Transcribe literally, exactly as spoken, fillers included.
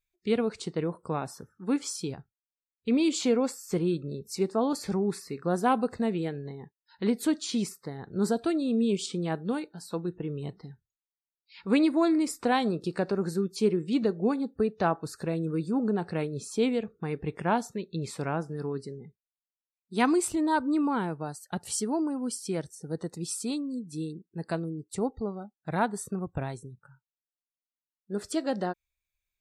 первых четырех классов. Вы все. Имеющий рост средний, цвет волос русый, глаза обыкновенные, лицо чистое, но зато не имеющее ни одной особой приметы. Вы невольные странники, которых за утерю вида гонят по этапу с крайнего юга на крайний север моей прекрасной и несуразной родины. Я мысленно обнимаю вас от всего моего сердца в этот весенний день, накануне теплого, радостного праздника. Но в те года,